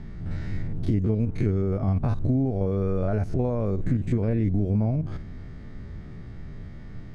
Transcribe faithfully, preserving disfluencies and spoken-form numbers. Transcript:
qui est donc euh, un parcours euh, à la fois culturel et gourmand.